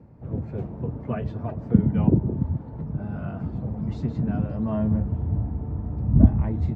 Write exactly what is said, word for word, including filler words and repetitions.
Also put plates of hot food on. Uh, so we'll be sitting out at the moment about eighty